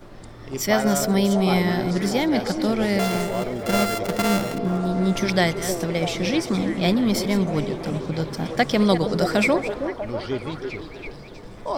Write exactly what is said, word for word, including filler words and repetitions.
Связано с моими друзьями, которые, которым не чужда эта составляющая жизни, и они меня все время водят там куда-то. Так я много куда хожу.